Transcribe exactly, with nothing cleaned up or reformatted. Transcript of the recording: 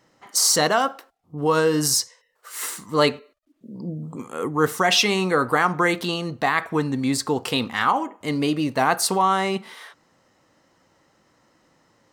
setup was f- like refreshing or groundbreaking back when the musical came out, and maybe that's why